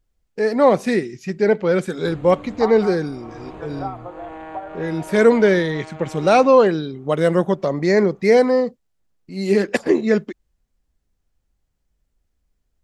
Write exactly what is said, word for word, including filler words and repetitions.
Eh, no, sí, sí tiene poderes. El, el Bucky tiene el, el, el, el- el serum de super soldado, el Guardián Rojo también lo tiene, y el, y el,